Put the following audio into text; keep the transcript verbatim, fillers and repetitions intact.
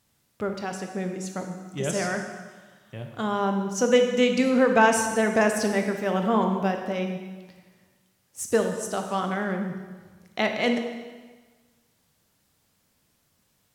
brotastic movies from yes. this era. Yeah. Um, so they, they do her best, their best to make her feel at home, but they spill stuff on her, and and